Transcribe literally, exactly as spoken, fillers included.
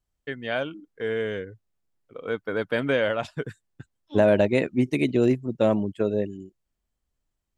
Genial. Eh, pero dep- depende, ¿verdad? La verdad que, viste que yo disfrutaba mucho del,